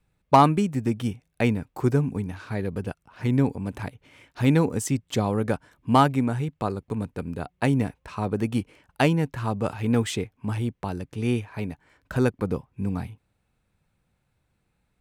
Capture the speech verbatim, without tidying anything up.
ꯄꯥꯝꯕꯤꯗꯨꯗꯒꯤ ꯑꯩꯅ ꯈꯨꯗꯝ ꯑꯣꯏꯅ ꯍꯥꯏꯔꯕꯗ ꯍꯩꯅꯧ ꯑꯃ ꯊꯥꯏ꯫ ꯍꯩꯅꯧ ꯑꯁꯤ ꯆꯥꯎꯔꯒ ꯃꯥꯒꯤ ꯃꯍꯩ ꯄꯥꯜꯂꯛꯄ ꯃꯇꯝꯗ ꯑꯩꯅ ꯊꯥꯕꯗꯒꯤ ꯑꯩꯅ ꯊꯥꯕ ꯍꯩꯅꯧꯁꯦ ꯃꯍꯩ ꯄꯥꯜꯂꯛꯂꯦ ꯍꯥꯏꯅ ꯈꯜꯂꯛꯄꯗꯣ ꯅꯨꯡꯉꯥꯏ꯫